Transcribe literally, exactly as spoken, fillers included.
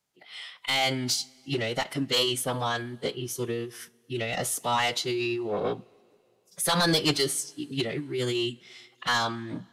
And, you know, that can be someone that you sort of, you know, aspire to, or someone that you're just, you know, really um,